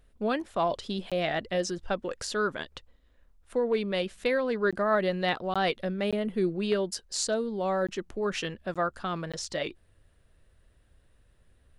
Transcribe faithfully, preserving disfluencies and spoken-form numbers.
one fault he had as a public servant, for we may fairly regard in that light a man who wields so large a portion of our common estate.